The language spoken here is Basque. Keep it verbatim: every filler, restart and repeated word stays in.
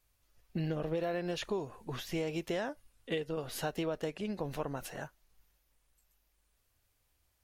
Norberaren esku guztia egitea edo zati batekin konformatzea.